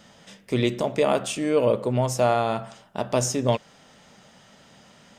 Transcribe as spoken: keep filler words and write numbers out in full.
que les températures commencent à, à passer dans